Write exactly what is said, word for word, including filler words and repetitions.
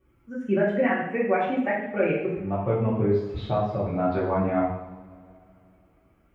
uzyskiwać granty właśnie z takich projektów. Na pewno to jest szansa na działania